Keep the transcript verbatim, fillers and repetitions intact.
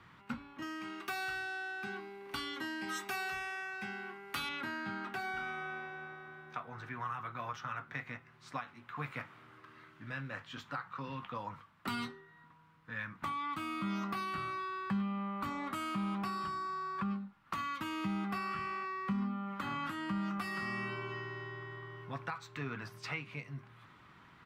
That one's if you want to have a go trying to pick it slightly quicker. Remember, it's just that chord going. Um, what that's doing is take it and